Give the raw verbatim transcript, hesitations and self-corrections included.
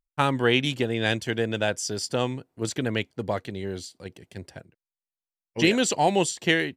Tom Brady getting entered into that system was going to make the Buccaneers like a contender. Oh, Jameis yeah. almost carried